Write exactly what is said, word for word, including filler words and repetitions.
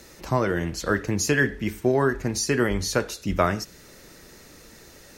Tolerance are considered before considering such device.